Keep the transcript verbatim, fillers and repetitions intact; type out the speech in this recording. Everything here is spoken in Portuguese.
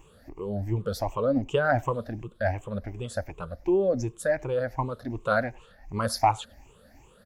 eu ouvi um pessoal falando que a reforma, tribut- a reforma da Previdência afetava todos, etcétera. E a reforma tributária é mais fácil.